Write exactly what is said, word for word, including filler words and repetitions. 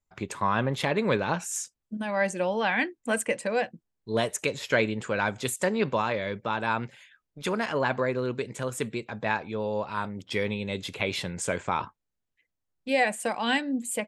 your time and chatting with us. No worries at all, Lauren. Let's get to it. Let's get straight into it. I've just done your bio, but um, do you want to elaborate a little bit and tell us a bit about your um, journey in education so far? Yeah, so I'm sec-